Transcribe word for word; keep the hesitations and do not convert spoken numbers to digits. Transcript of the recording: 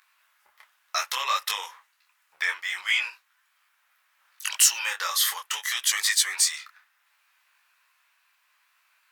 At all at all, dem bin win two medals for Tokyo twenty twenty.